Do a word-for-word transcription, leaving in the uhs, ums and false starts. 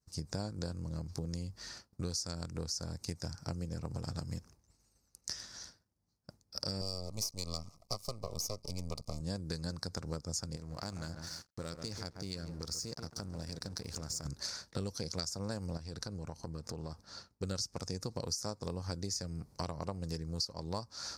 kita dan mengampuni dosa-dosa kita. Amin ya rabbal alamin. Uh, Bismillah. Afwan Pak Ustadz, ingin bertanya, dengan keterbatasan ilmu ana, berarti hati yang bersih akan melahirkan keikhlasan, lalu keikhlasanlah yang melahirkan muraqabatullah. Benar seperti itu Pak Ustadz? Lalu hadis yang orang-orang menjadi musuh Allah